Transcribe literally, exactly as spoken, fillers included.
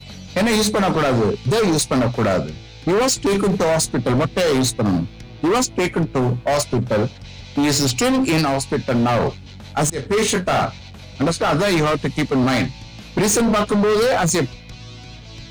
என்ன யூஸ் பண்ணக்கூடாது? They use பண்ணக்கூடாது. He was taken to hospital. மொட்டை யூஸ் பண்ணணும். He was taken to hospital. He is still in hospital now as a patient. Understand? That you have to keep in mind. Prison பார்க்கும்போது as a